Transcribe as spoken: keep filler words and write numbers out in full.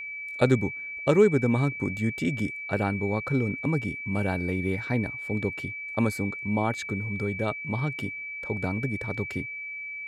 ꯑꯗꯨꯕꯨ ꯑꯔꯣꯏꯕꯗ ꯃꯍꯥꯛꯄꯨ ꯗ꯭ꯌꯨꯇꯤꯒꯤ ꯑꯔꯥꯟꯕ ꯋꯥꯈꯜꯂꯣꯟ ꯑꯃꯒꯤ ꯃꯔꯥꯜ ꯂꯩꯔꯦ ꯍꯥꯏꯅ ꯐꯣꯡꯗꯣꯛꯈꯤ ꯑꯃꯁꯨꯡ ꯃꯥꯔꯆ ꯀꯨꯟꯍꯨꯝꯗꯣꯏꯗ ꯃꯍꯥꯛꯀꯤ ꯊꯧꯗꯥꯡꯗꯒꯤ ꯊꯥꯗꯣꯛꯈꯤ꯫